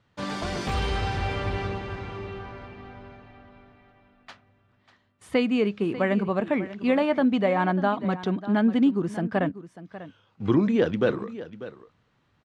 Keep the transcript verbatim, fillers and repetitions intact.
செய்தி அறிக்கை வழங்குபவர்கள் இளையதம்பி தயானந்தா மற்றும் நந்தினி குருசங்கரன். புருண்டி அதிபர்